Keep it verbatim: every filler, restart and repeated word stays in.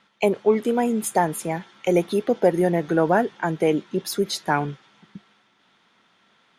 En última instancia, el equipo perdió en el global ante el Ipswich Town.